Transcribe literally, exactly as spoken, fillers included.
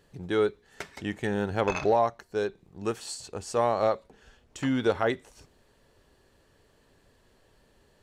You can do it. You can have a block that lifts a saw up to the height